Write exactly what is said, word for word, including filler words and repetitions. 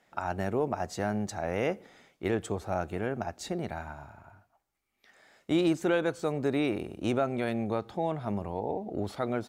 아내로 맞이한 자의 이를 조사하기를 마치니라. 이 이스라엘 백성들이 이방 여인과 통혼함으로 우상을